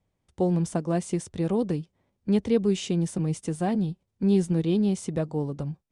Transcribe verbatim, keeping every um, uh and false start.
в полном согласии с природой, не требующее ни самоистязаний, ни изнурения себя голодом.